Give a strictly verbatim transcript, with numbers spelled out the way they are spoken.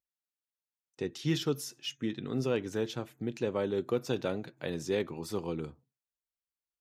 Der Tierschutz spielt in unserer Gesellschaft mittlerweile Gott sei Dank eine sehr große Rolle.